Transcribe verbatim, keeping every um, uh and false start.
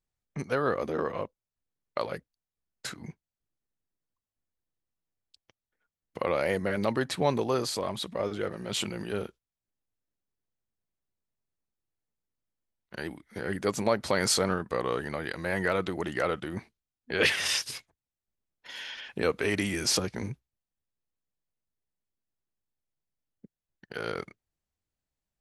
They were they were up by like two. But uh, hey man, number two on the list, so I'm surprised you haven't mentioned him yet. He, yeah, he doesn't like playing center, but uh, you know, yeah, man gotta do what he gotta do. Yeah. Yep, eighty is second. Yeah,